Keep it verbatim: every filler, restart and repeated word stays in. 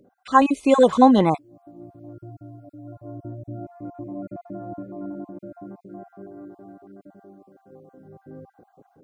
How you feel at home in it.